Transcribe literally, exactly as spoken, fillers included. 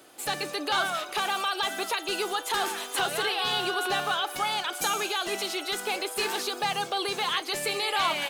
Suck is the ghost. Cut out my life, bitch, I give you a toast. Toast to the end, you was never a friend. I'm sorry, y'all leeches, you just can't deceive us. You better believe it, I just seen it all.